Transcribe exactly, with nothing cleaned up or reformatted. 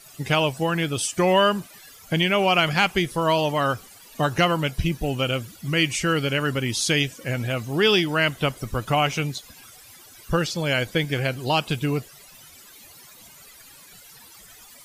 in California, the storm. And you know what? I'm happy for all of our, our government people that have made sure that everybody's safe and have really ramped up the precautions. Personally, I think it had a lot to do with